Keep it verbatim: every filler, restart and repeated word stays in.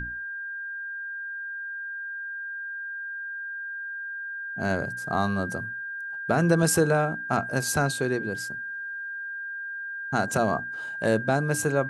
Evet, anladım. Ben de mesela ha, e, sen söyleyebilirsin. Ha, tamam. Ee, ben mesela